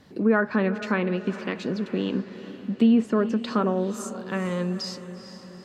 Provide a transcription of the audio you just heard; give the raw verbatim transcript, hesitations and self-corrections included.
We are kind of trying to make these connections between these sorts of tunnels and